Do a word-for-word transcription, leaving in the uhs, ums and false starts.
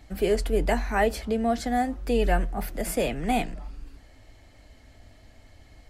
confused with the High-dimensional theorem of the same name.